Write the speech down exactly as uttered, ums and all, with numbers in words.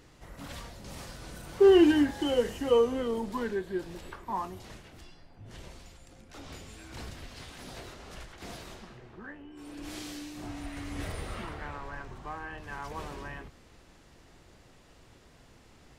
I just got a little bit of this mechanic. Green. I'm gonna land the bind. Now I want to land.